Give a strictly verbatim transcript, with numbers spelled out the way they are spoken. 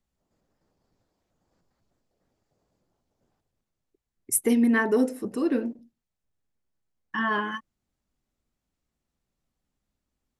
Exterminador do Futuro? Ah,